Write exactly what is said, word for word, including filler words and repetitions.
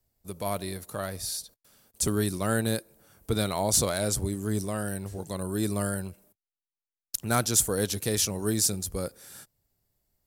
the body of Christ to relearn it. But then also as we relearn, we're going to relearn not just for educational reasons, but